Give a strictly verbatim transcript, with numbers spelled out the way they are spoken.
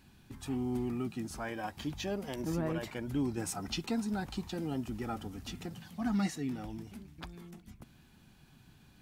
to look inside our kitchen and see right. what I can do. There's some chickens in our kitchen. We want to get out of the chicken. What am I saying, Naomi?